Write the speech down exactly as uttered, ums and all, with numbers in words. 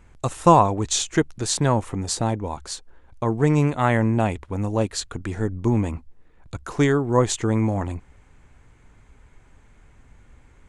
A thaw which stripped the snow from the sidewalks, a ringing iron night when the lakes could be heard booming, a clear, roistering morning.